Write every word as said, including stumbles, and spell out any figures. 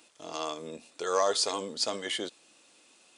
Um, there are some, some issues.